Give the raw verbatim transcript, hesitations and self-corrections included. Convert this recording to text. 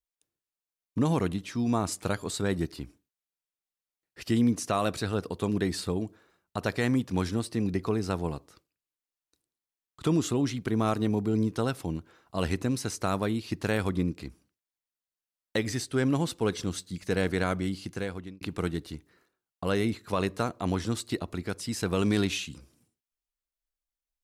Mnoho rodičů má strach o své děti. Chtějí mít stále přehled o tom, kde jsou, a také mít možnost jim kdykoliv zavolat. K tomu slouží primárně mobilní telefon, ale hitem se stávají chytré hodinky. Existuje mnoho společností, které vyrábějí chytré hodinky pro děti, ale jejich kvalita a možnosti aplikací se velmi liší.